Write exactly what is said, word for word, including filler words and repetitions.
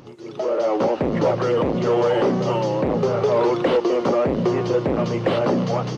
What I want to drop it on your ass on. Hold up and like, get the tummy gun.